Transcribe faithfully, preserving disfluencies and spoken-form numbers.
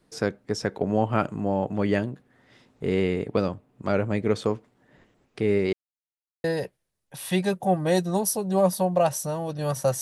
sa- que sacó Moja- Mo- Mojang, eh, bueno, ahora es Microsoft, que Fica com medo não só de uma assombração ou de um assassino.